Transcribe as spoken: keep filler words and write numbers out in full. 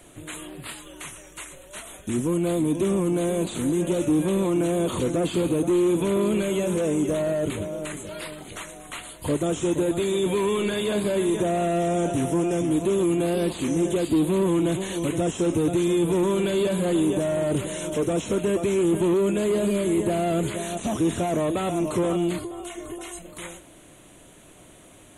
دیوونه میدونه چی میگه دیوونه، خدا شده دیوونه یه حیدر، خدا شده دیوونه یه حیدر. دیوونه میدونه چی میگه دیوونه، خدا شده دیوونه یه حیدر، خدا شده دیوونه یه حیدر. ساقی خرابم کن